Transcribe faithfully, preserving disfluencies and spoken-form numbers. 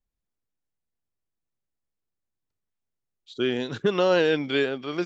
Sí, no, en, re- en realidad